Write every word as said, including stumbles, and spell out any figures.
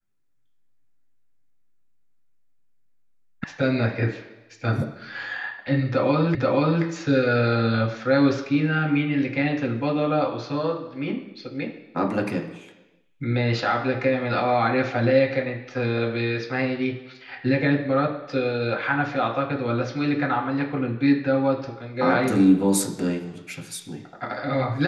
استنى كده، استنى. انت قلت آه، فراوسكينا، مين اللي كانت البطلة قصاد مين قصاد مين؟ عبلة كامل. مش عبلة كامل، اه عارفها، اللي هي كانت آه، ب- اسمها ايه دي؟ اللي هي كانت مرات آه، حنفي اعتقد، ولا اسمه ايه اللي كان عمال ياكل البيض دوت وكان جاي عبد عايز. الباسط باين ولا مش عارف اسمه ايه. اه.